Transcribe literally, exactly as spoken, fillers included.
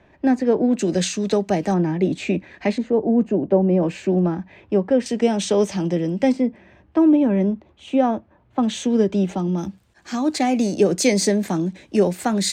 那这个屋主的书都摆到哪里去？还是说屋主都没有书吗？有各式各样收藏的人，但是都没有人需要放书的地方吗？豪宅里有健身房，有放